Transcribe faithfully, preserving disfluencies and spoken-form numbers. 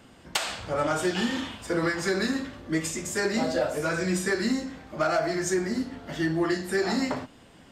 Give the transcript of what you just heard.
Panama c'est lui, Saint-Domingue c'est lui, Mexique c'est lui, États-Unis c'est lui, Balaville c'est lui, Bolivie c'est lui.